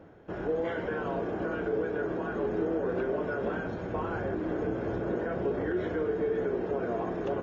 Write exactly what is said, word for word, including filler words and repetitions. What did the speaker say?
Ford now trying to win their final four. They won their last five a couple of years ago to get into the playoffs.